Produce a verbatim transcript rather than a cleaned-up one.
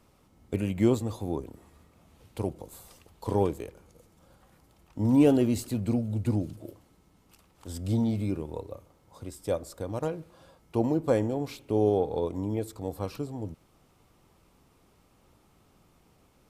религиозных войн, трупов, крови, ненависти друг к другу сгенерировала христианская мораль, то мы поймем, что немецкому фашизму